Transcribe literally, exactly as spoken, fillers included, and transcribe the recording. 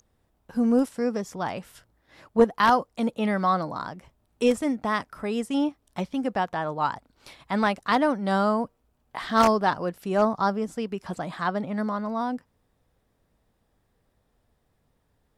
who move through this life without an inner monologue. Isn't that crazy? I think about that a lot. And like, I don't know how that would feel, obviously, because I have an inner monologue.